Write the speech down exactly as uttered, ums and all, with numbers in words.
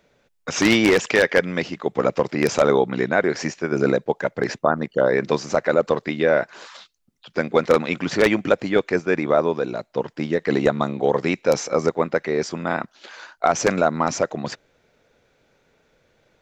Sí, es que acá en México, pues la tortilla es algo milenario, existe desde la época prehispánica, entonces acá la tortilla, tú te encuentras, inclusive hay un platillo que es derivado de la tortilla que le llaman gorditas, haz de cuenta que es una, hacen la masa como si